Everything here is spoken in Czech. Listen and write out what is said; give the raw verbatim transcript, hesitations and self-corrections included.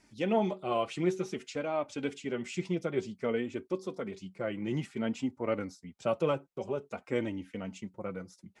Jenom uh, všimli jste si včera, předevčírem všichni tady říkali, že to, co tady říkají, není finanční poradenství. Přátelé, tohle také není finanční poradenství.